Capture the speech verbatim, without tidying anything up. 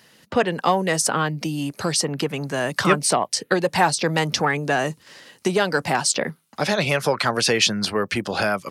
put an onus on the person giving the consult yep. or the pastor mentoring the the younger pastor. I've had a handful of conversations where people have